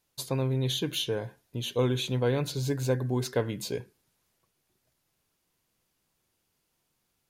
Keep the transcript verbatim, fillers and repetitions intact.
postanowienie szybsze niż olśniewający zygzak błyskawicy.